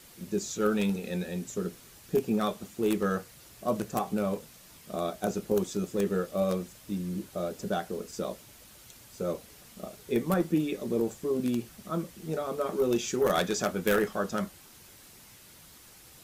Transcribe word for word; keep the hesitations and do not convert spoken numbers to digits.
discerning and, and sort of picking out the flavor of the top note uh, as opposed to the flavor of the uh, tobacco itself. So uh, it might be a little fruity. I'm, you know, I'm not really sure. I just have a very hard time